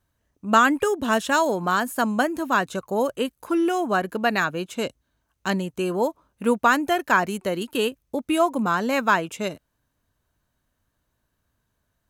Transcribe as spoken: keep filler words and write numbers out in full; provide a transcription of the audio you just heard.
Bantu ભાષાઓમાં સંબંધવાચકો એક ખુલ્લો વર્ગ બનાવે છે અને તેઓ રૂપાંતરકારી તરીકે ઉપયોગમાં લેવાય છે.